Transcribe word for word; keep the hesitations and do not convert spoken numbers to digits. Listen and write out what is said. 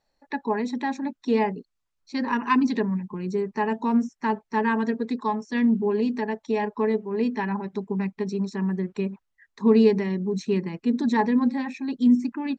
একটা করে সেটা আসলে কেয়ারই। সে আম- আমি যেটা মনে করি যে তারা কম, তারা আমাদের প্রতি কনসার্ন বলেই, তারা কেয়ার করে বলেই তারা হয়তো কোনো একটা জিনিস আমাদেরকে ধরিয়ে দেয়, বুঝিয়ে দেয়। কিন্তু যাদের মধ্যে আসলে ইনসিকিউরিটি